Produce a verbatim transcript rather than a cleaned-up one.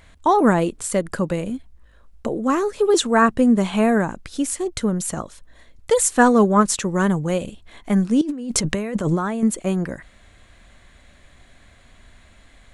"All right," said Kobe. But while he was wrapping the hare up, he said to himself, "This fellow wants to run away and leave me to bear the lion's anger."